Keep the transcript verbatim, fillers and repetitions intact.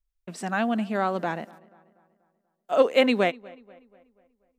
And I want to hear all about it. Oh, anyway.